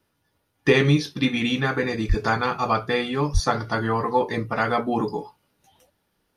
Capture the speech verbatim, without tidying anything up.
Temis pri virina benediktana abatejo Sankta Georgo en Praga burgo.